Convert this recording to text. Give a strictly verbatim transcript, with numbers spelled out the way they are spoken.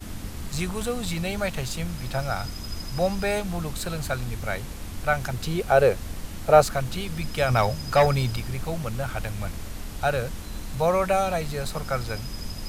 जिगुजौ जिनै मायथाइसिम बिथाङा बम्बे मुलुगसोलोंसालिनिफ्राय रांखान्थि आरो राजखान्थि बिगियानाव गावनि डिग्रीखौ मोननो हादोंमोन आरो बड़ौदा रायजो सरकारजों